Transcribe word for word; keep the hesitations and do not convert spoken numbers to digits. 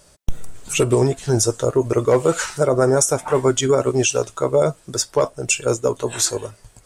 Żeby uniknąć zatorów drogowych, Rada Miasta wprowadziła również dodatkowe, bezpłatne przejazdy autobusowe.